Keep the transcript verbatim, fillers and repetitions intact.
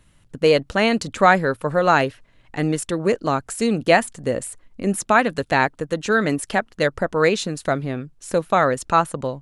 But they had planned to try her for her life, and Mister Whitlock soon guessed this, in spite of the fact that the Germans kept their preparations from him so far as possible.